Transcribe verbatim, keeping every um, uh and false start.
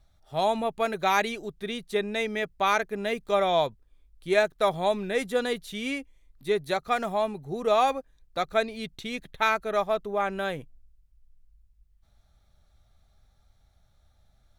हम अपन गाड़ी उत्तरी चेन्नईमे पार्क नहि करब किएक तँ हम नहि जनैत छी जे जखन हम घुरब तखन ई ठीक ठाक रहत वा नहि।